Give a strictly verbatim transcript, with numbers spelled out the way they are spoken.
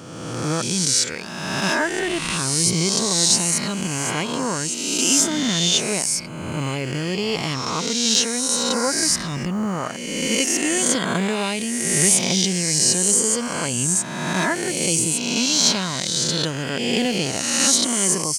industry. Targeted powers mid to large-size companies like yours easily manage risk, liability and property insurance, workers' comp and more. With experience in underwriting, risk engineering services and claims, Hartford faces any challenge to deliver innovative, customizable